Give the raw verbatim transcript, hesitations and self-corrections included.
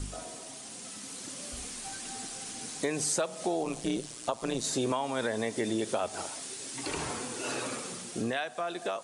इन सबको उनकी अपनी सीमाओं में रहने के लिए कहा था। न्यायपालिका